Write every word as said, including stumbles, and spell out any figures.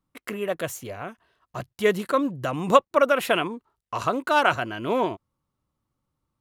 क्रीडकस्य अत्यधिकं दम्भप्रदर्शनम् अहङ्कारः ननु?